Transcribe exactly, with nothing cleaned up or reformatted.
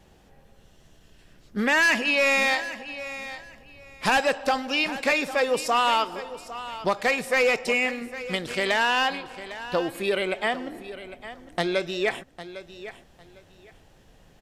ما هي هذا التنظيم؟ كيف يصاغ وكيف يتم؟ من خلال توفير الأمن الذي يحمي